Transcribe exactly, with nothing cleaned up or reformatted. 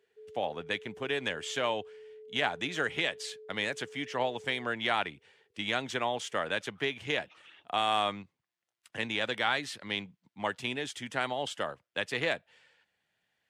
ball that they can put in there. So, yeah, these are hits. I mean, that's a future Hall of Famer in Yadi. DeYoung's an all-star. That's a big hit. Um, and the other guys, I mean, Martinez, two-time all-star. That's a hit.